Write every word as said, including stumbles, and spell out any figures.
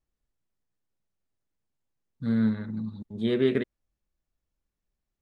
हम्म ये भी एक।